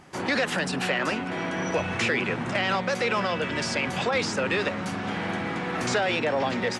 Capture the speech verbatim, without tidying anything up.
You got friends and family. Well, sure you do. And I'll bet they don't all live in the same place, though, do they? So you got a long distance.